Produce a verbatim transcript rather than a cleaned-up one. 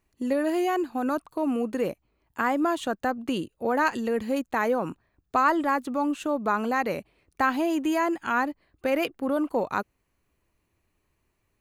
ᱞᱟᱹᱲᱦᱟᱹᱭᱟᱱ ᱦᱚᱱᱚᱛ ᱠᱚ ᱢᱩᱫᱽᱨᱮ ᱟᱭᱢᱟ ᱥᱚᱛᱟᱵᱽᱫᱤ ᱚᱲᱟᱜ ᱞᱟᱹᱲᱦᱟᱹᱭ ᱛᱟᱭᱚᱢ ᱯᱟᱞ ᱨᱟᱡᱽᱵᱚᱝᱥᱚ ᱵᱟᱝᱞᱟ ᱨᱮ ᱛᱟᱸᱦᱮ ᱤᱫᱤᱭᱟᱱ ᱟᱨ ᱯᱮᱨᱮᱡᱯᱩᱨᱚᱱ ᱠᱚ ᱟᱹᱜᱩ ᱟᱠᱟᱫᱟ ᱾